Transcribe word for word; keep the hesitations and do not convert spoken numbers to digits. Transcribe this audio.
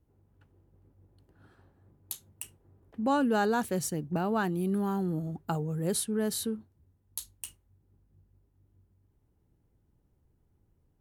Bọ́ọ̀lù aláfẹsẹ̀gbá wà nínú àwọn àwọ̀ rẹ́súrẹ́sú.